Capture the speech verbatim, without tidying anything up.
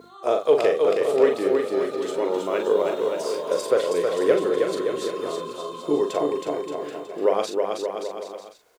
Uh, okay, uh, okay, before we do, we do, I just want to remind our audience, especially our younger, younger, younger, younger, who we're talking, talking, talking, Ross, Ross, Ross, Ross.